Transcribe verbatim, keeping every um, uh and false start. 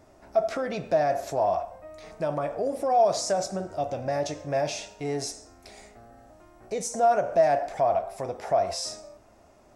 A pretty bad flaw. Now my overall assessment of the Magic Mesh is it's not a bad product for the price.